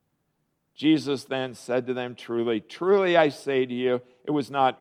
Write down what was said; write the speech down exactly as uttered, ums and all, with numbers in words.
Jesus then said to them, Truly, truly I say to you, it was not